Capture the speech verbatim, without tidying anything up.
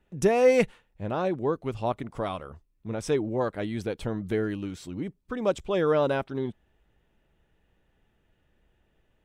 day, and I work with Hawk and Crowder. When I say work, I use that term very loosely. We pretty much play around afternoons.